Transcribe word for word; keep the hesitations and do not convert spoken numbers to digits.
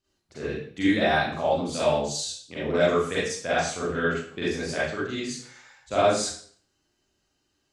to do that and call themselves, you know, whatever fits best for their business expertise. So I was